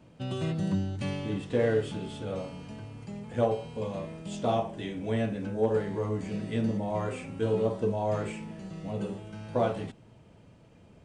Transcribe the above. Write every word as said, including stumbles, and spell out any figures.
These terraces uh, help uh, stop the wind and water erosion in the marsh, build up the marsh. One of the projects